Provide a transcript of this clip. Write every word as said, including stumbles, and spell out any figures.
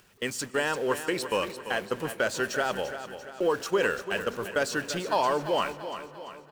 Instagram or Facebook at The Professor Travel, or Twitter at The Professor T R one.